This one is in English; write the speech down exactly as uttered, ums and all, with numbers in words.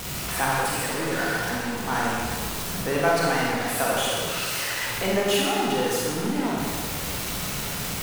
faculty career and my, they're about to my fellowship. And the challenges, you know,